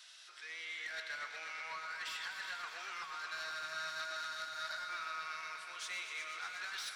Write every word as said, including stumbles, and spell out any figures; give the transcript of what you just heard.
ذريتهم وأشهدهم على أنفسهم ألست